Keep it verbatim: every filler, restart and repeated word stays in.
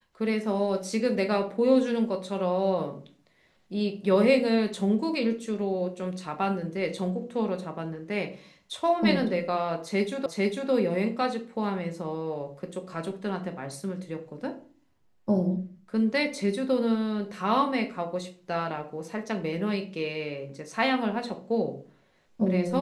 그래서 지금 내가 보여주는 것처럼 이 여행을 전국 일주로 좀 잡았는데, 전국 투어로 잡았는데, 처음에는 응, 내가 제주도, 제주도 여행까지 포함해서 그쪽 가족들한테 말씀을 드렸거든? 어, 근데 제주도는 다음에 가고 싶다라고 살짝 매너 있게 이제 사양을 하셨고, 어, 그래서